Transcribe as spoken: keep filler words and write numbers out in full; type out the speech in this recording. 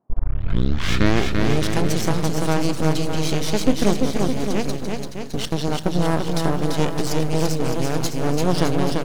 Mieszkańcy zachowywali w dzień dzisiejszy się trudno powiedzieć. Myślę, że na pewno trzeba będzie z nimi rozmawiać, bo nie możemy